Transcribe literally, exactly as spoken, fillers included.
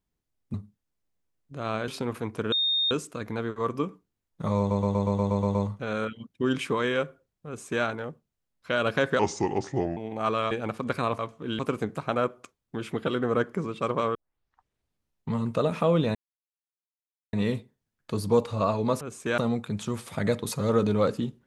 ده بيرسون اوف انترست، اجنبي برضه. اه. آه، طويل شويه بس يعني أهو. خ- انا خايف اصلا اصلا على انا داخل على فتره امتحانات، مش مخليني مركز، مش عارف اعمل ما انت لا حاول يعني، يعني ايه تظبطها، او مثلا بس يعني. ممكن تشوف حاجات قصيرة دلوقتي